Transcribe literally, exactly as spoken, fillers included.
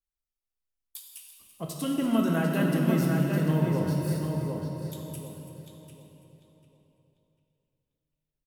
ọtụtụ ndị mmadụ na-aga njem ezumike n'Ọgọst